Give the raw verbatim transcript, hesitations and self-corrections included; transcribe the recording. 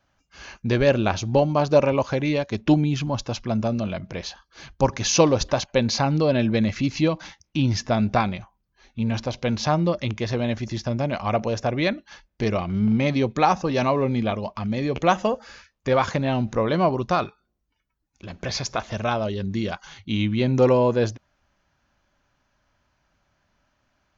de ver las bombas de relojería que tú mismo estás plantando en la empresa, porque solo estás pensando en el beneficio instantáneo y no estás pensando en que ese beneficio instantáneo ahora puede estar bien, pero a medio plazo, ya no hablo ni largo, a medio plazo te va a generar un problema brutal. La empresa está cerrada hoy en día y viéndolo desde